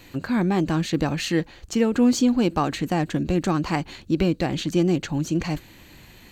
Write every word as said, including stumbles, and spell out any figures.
科尔曼当时表示，激流中心会保持在准备状态，以备短时间内重新开放。